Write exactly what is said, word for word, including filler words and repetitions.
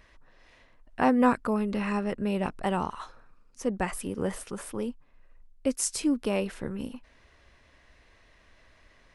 "I'm not going to have it made up at all," said Bessie listlessly. "It's too gay for me."